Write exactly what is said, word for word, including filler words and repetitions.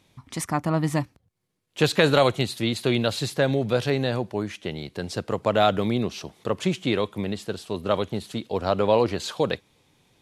Česká televize. České zdravotnictví stojí na systému veřejného pojištění. Ten se propadá do mínusu. Pro příští rok ministerstvo zdravotnictví odhadovalo, že schodek